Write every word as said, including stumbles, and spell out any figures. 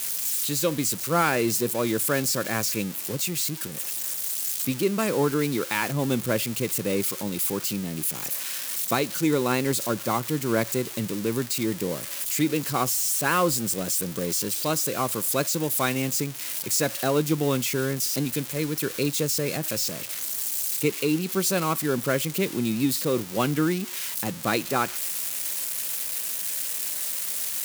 Just don't be surprised if all your friends start asking, what's your secret? Begin by ordering your at-home impression kit today for only fourteen ninety-five. Bite Clear aligners are doctor-directed and delivered to your door. Treatment costs thousands less than braces, plus they offer flexible financing, accept eligible insurance, and you can pay with your H S A F S A. Get eighty percent off your impression kit when you use code WONDERY at Byte dot com.